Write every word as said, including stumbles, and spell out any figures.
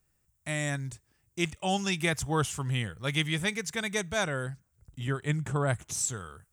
and it only gets worse from here. Like, if you think it's going to get better, you're incorrect, sir.